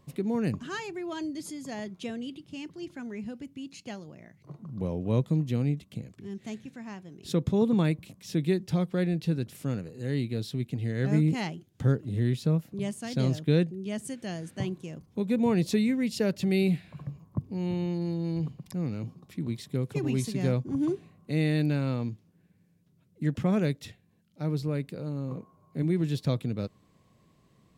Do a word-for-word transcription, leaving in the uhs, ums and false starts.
Good morning. Hi, everyone. This is uh, Joni DeCampley from Rehoboth Beach, Delaware. Well, welcome, Joni DeCampley. And thank you for having me. So pull the mic. So get talk right into the front of it. There you go, so we can hear every... Okay. Per, you hear yourself? Yes, I Sounds do. Sounds good? Yes, it does. Thank you. Well, good morning. So you reached out to me, um, I don't know, a few weeks ago, a couple weeks, weeks ago. ago. Mm-hmm. And um, your product, I was like, uh, and we were just talking about